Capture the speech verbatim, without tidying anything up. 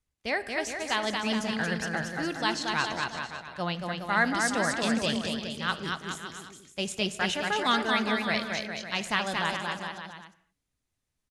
Their crisp salad greens and herbs are food less travel, going from farm to store in days, not weeks. They stay fresher for longer in your fridge. My salad lasts.